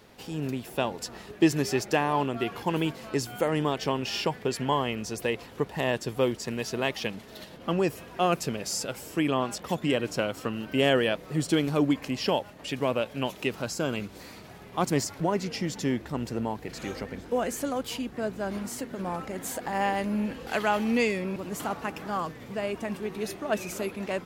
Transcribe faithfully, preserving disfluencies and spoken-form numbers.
Keenly felt. Business is down and the economy is very much on shoppers' minds as they prepare to vote in this election. I'm with Artemis, a freelance copy editor from the area, who's doing her weekly shop. She'd rather not give her surname. Artemis, why did you choose to come to the market to do your shopping? Well, it's a lot cheaper than supermarkets, and around noon, when they start packing up, they tend to reduce prices, so you can get